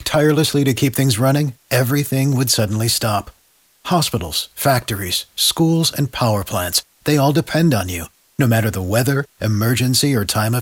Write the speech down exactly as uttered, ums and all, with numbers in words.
tirelessly to keep things running, everything would suddenly stop. Hospitals, factories, schools, and power plants, they all depend on you. No matter the weather, emergency, or time of